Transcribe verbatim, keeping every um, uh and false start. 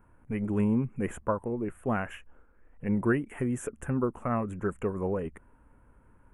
They gleam, they sparkle, they flash, and great heavy September clouds drift over the lake.